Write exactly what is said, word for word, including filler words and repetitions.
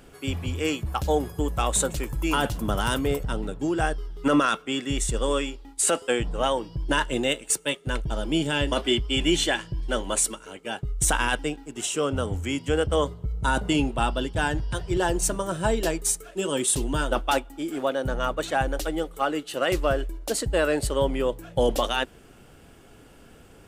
P B A taong two thousand fifteen at marami ang nagulat na mapili si Roy sa third round na ine-expect ng karamihan mapipili siya ng mas maaga. Sa ating edisyon ng video na to, ating babalikan ang ilan sa mga highlights ni Roy Sumang. Napag-iiwanan na nga ba siya ng kanyang college rival na si Terrence Romeo o baka